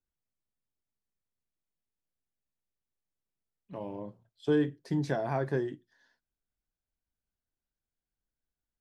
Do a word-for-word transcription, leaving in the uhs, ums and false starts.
哦，所以听起来它可以